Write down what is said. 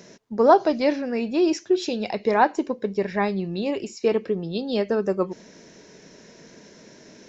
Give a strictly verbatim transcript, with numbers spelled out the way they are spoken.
Была поддержана идея исключения операций по поддержанию мира из сферы применения этого договора.